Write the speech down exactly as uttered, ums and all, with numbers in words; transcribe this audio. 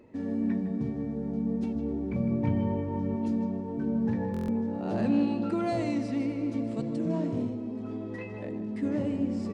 I'm crazy for trying and crazy